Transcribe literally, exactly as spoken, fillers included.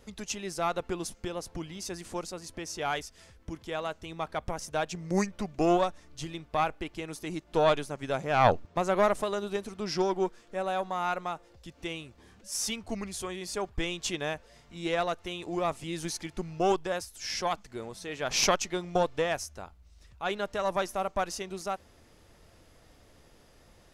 muito utilizada pelos, pelas polícias e forças especiais, porque ela tem uma capacidade muito boa de limpar pequenos territórios na vida real. Mas agora falando dentro do jogo, ela é uma arma que tem cinco munições em seu pente, né? E ela tem o aviso escrito Modest Shotgun, ou seja, shotgun modesta. Aí na tela vai estar aparecendo os ataques.